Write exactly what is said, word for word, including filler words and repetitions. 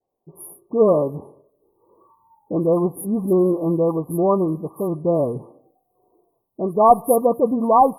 stood, and there was evening and there was morning the third day. And God said, let there be light,